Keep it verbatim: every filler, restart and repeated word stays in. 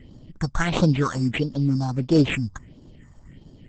the passenger agent in the navigation.